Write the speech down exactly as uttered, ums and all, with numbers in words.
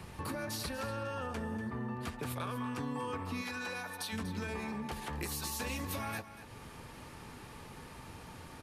Question if I'm the one he left to blame. It's the same vibe.